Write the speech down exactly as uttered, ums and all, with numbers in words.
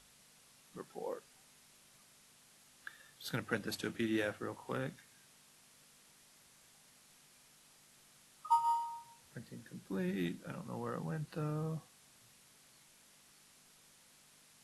report. Just going to print this to a P D F real quick. Printing complete. I don't know where it went though.